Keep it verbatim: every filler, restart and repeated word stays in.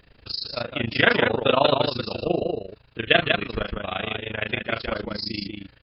uh, in general, but all of us as a whole, they're definitely threatened by, and I think that's why we see